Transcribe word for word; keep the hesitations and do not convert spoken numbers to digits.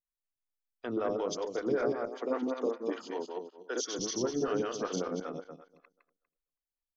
En la postpelea, Fran Martón dijo: "Es un sueño hecho realidad.